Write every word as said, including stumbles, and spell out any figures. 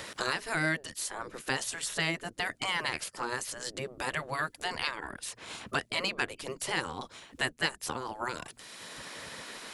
I've heard that some professors say that their annex classes do better work than ours, but anybody can tell that that's all right.